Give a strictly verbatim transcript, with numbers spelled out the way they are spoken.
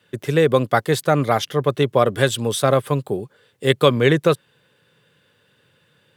ଥିଲେ ଏବଂ ପାକିସ୍ତାନ ରାଷ୍ଟ୍ରପତି ପରଭେଜ ମୁଶାରଫଙ୍କୁ ଏକ ମିଳିତ